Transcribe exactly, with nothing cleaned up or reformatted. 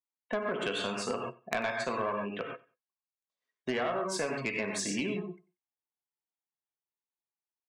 temperature sensor, and accelerometer. The R X seventy-eight M C U